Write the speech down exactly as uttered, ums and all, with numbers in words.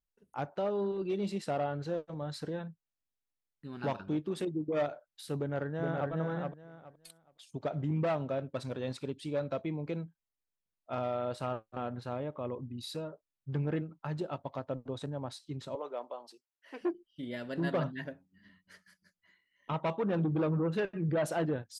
Atau gini sih saran saya Mas Rian. Gimana, waktu kan? Itu saya juga sebenarnya apa namanya suka bimbang kan pas ngerjain skripsi kan, tapi mungkin uh, saran saya kalau bisa dengerin aja apa kata dosennya Mas, insya Allah gampang sih. Iya benar-benar. Apapun yang dibilang dosen gas aja,